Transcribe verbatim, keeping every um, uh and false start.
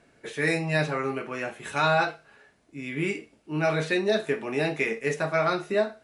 reseñas, a ver dónde me podía fijar, y vi unas reseñas que ponían que esta fragancia